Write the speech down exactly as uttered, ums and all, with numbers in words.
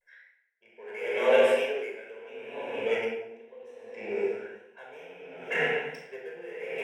Y podría no haber sido y no es lo mismo y no hay ningún tipo de sentido. A mí, depende de